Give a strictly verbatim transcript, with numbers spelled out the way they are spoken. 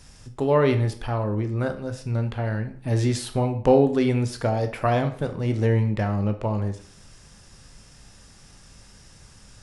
Glory in his power, relentless and untiring, as he swung boldly in the sky, triumphantly leering down upon his